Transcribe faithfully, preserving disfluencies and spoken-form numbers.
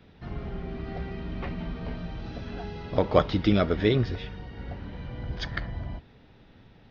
Oh Gott, die Dinger bewegen sich.